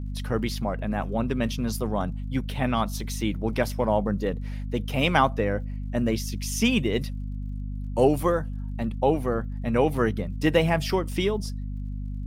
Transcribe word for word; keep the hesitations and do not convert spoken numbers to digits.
It's Kirby Smart, and that one dimension is the run. You cannot succeed. Well, guess what Auburn did? They came out there and they succeeded over and over and over again. Did they have short fields?